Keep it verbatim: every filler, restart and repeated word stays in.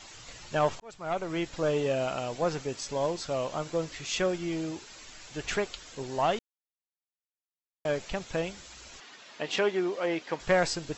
Now, of course, my other replay uh, uh, was a bit slow, so I'm going to show you the trick live uh, campaign and show you a comparison between